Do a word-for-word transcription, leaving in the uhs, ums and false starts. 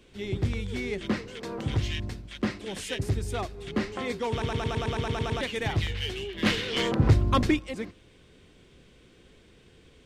Yeah, yeah, yeah. We'll sex this up. Here go, like, like, like, like, like, like, check it out. I'm beating.